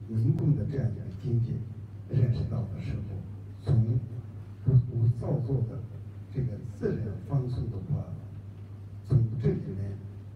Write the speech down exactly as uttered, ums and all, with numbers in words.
民共的这样一个境界认识到的时候，从不不造作的这个自然放松的话，从这里面